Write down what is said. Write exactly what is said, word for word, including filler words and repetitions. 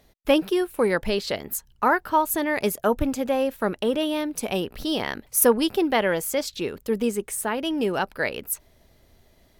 Thank you for your patience. Our call center is open today from eight a.m. to eight p.m. so we can better assist you through these exciting new upgrades.